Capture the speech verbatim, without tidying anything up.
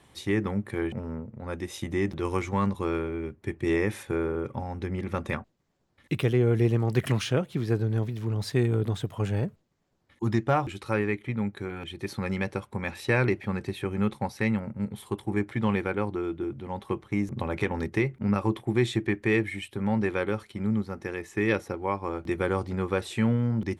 Donc, heu, on on a décidé de rejoindre, heu, P P F, heu, en deux mille vingt et un. Et quel est, heu, l'élément déclencheur qui vous a donné envie de vous lancer, heu, dans ce projet? Au départ, je travaillais avec lui, donc heu, j'étais son animateur commercial et puis on était sur une autre enseigne. On on se retrouvait plus dans les valeurs de de de l'entreprise dans laquelle on était. On a retrouvé chez P P F justement des valeurs qui nous, nous intéressaient, à savoir, heu, des valeurs d'innovation, d'éthique